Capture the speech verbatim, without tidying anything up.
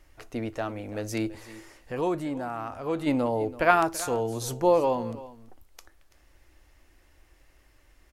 aktivitami, medzi rodina, rodinou, prácou, zborom.